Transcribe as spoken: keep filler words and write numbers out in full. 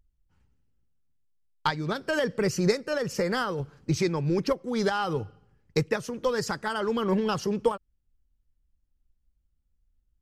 ayudante del presidente del Senado, diciendo mucho cuidado, este asunto de sacar a Luma no es un asunto